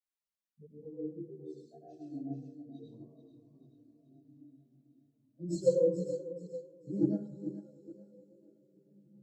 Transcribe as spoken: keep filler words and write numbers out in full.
And so we have